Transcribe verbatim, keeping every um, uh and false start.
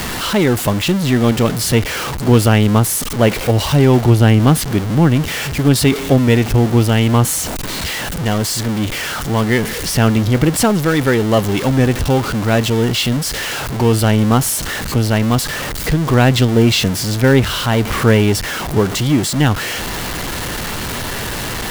higher functions, you're going to want to say gozaimasu, like ohayo gozaimasu, good morning. You're going to say omedetou gozaimasu. Now this is going to be longer sounding here, but it sounds very, very lovely. Omedetou, congratulations. Gozaimasu, gozaimasu, congratulations. This is a very high praise word to use. Now,